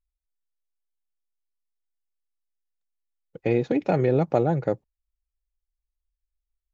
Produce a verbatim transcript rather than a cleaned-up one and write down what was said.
Eso y también la palanca.